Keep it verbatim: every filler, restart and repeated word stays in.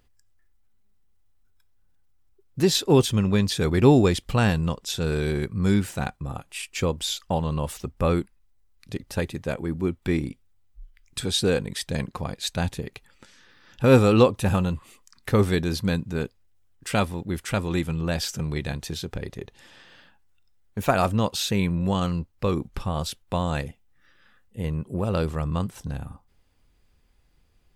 This autumn and winter, we'd always planned not to move that much. Jobs on and off the boat dictated that we would be, to a certain extent, quite static. However, lockdown and COVID has meant that travel we've travelled even less than we'd anticipated. In fact, I've not seen one boat pass by in well over a month now.